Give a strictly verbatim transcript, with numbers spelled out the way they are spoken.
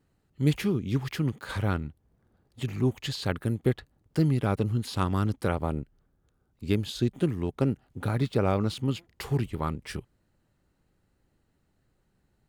مےٚ چھ یہ وٕچھن کھران ز لوٗکھ چھ سڑکن پیٹھ تعمیراتن ہنٛد سامانہٕ ترٛاوان ییٚمہ سۭتۍ نہٕ لوٗکن گاڑِ چلاونس منٛز ٹھوٚر یوان چھُ۔